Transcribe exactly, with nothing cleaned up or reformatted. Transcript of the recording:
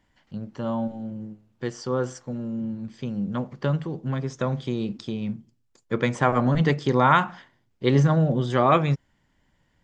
Então, pessoas com, enfim, não, tanto uma questão que, que eu pensava muito é que lá, eles não, os jovens